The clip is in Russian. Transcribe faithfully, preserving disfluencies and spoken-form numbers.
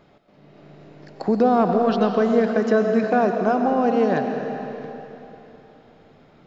Куда можно поехать отдыхать на море?